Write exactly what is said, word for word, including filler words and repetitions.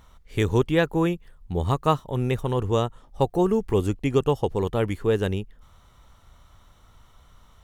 শেহতীয়াকৈ মহাকাশ অন্বেষণত হোৱা সকলো প্ৰযুক্তিগত সফলতাৰ বিষয়ে জানি